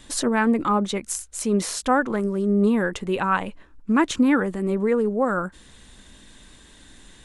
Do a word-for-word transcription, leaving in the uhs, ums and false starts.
Surrounding objects seemed startlingly near to the eye, much nearer than they really were.